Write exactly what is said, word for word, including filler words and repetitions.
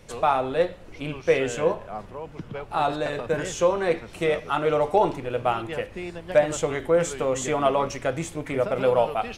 spalle il peso alle persone che hanno i loro conti nelle banche. Penso che questo sia una logica distruttiva per l'Europa.